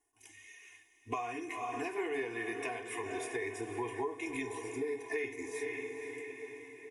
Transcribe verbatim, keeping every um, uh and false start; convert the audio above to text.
Baing never really retired from the stage and was working in his late eighties.